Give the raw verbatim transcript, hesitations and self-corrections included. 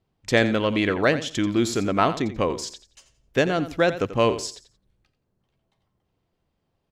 ten millimeter wrench to loosen the mounting post. Then unthread the post.